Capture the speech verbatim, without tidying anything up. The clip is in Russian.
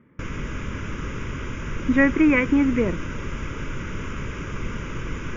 джой приятней сбер